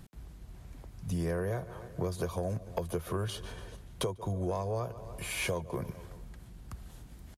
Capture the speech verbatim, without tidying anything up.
The area was the home of the first Tokugawa shogun.